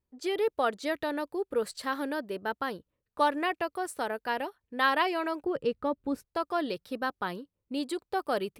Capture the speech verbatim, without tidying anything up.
ରାଜ୍ୟରେ ପର୍ଯ୍ୟଟନକୁ ପ୍ରୋତ୍ସାହନ ଦେବା ପାଇଁ କର୍ଣ୍ଣାଟକ ସରକାର ନାରାୟଣଙ୍କୁ ଏକ ପୁସ୍ତକ ଲେଖିବା ପାଇଁ ନିଯୁକ୍ତ କରିଥିଲେ ।